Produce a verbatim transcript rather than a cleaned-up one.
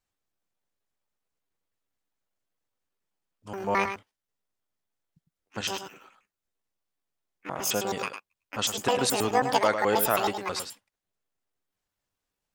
أمال مش عشان ي عشان تلبس الهدوم تبقى كويسة عليكِ بس.